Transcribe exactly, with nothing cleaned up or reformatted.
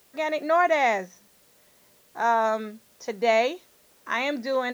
Organic Nordes. Um, today I am doing